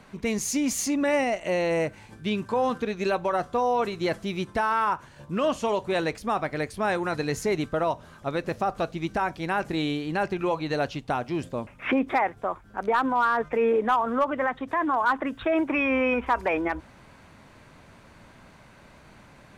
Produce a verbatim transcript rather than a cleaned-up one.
intensissime eh, di incontri, di laboratori, di attività, non solo qui all'Exma, perché l'Exma è una delle sedi, però avete fatto attività anche in altri, in altri luoghi della città, giusto? Sì, certo, abbiamo altri, no, luoghi della città no, altri centri in Sardegna.